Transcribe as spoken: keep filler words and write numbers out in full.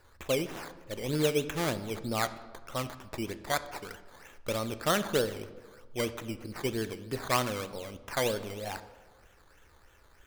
Place at any other time was not to constitute a capture, but on the contrary, was to be considered a dishonorable and cowardly act.